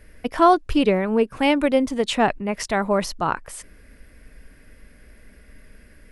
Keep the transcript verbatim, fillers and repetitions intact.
I called Peter and we clambered into the truck next our horse box.